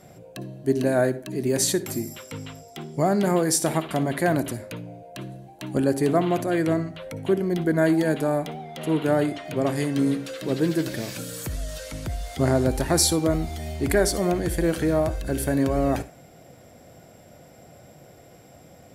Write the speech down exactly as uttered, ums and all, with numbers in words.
باللاعب إلياس شتي، وأنه استحق مكانته، والتي ضمت أيضا كل من بن عيادة، طوغاي، إبراهيمي وبن دبكة. وهذا تحسبا لكأس أمم إفريقيا ألفين وواحد.